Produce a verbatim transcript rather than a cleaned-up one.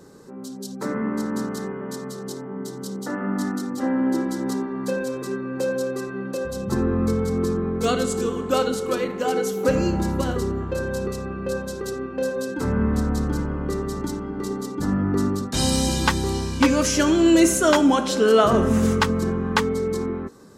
God is good, God is great, God is faithful. You have shown me so much love.